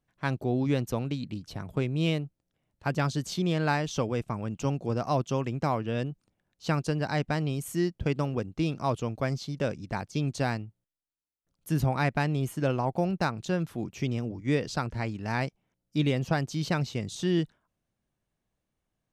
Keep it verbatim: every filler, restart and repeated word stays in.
和国务院总理李强会面。他将是七年来首位访问中国的澳洲领导人，象征着艾班尼斯推动稳定澳中关系的一大进展。自从艾班尼斯的劳工党政府去年五月上台以来，一连串迹象显示，